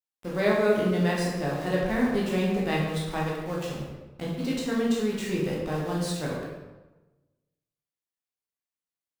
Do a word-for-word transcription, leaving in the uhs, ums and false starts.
The railroad in New Mexico had apparently drained the banker's private fortune, and he determined to retrieve it by one stroke.